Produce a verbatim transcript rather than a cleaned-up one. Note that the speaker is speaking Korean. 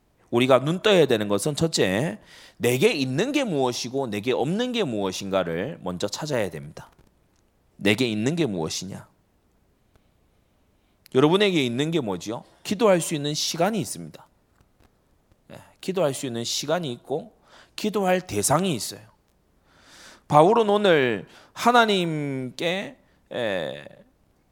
우리가 눈 떠야 되는 것은 첫째, 내게 있는 게 무엇이고 내게 없는 게 무엇인가를 먼저 찾아야 됩니다. 내게 있는 게 무엇이냐? 여러분에게 있는 게 뭐지요? 기도할 수 있는 시간이 있습니다. 기도할 수 있는 시간이 있고 기도할 대상이 있어요. 바울은 오늘 하나님께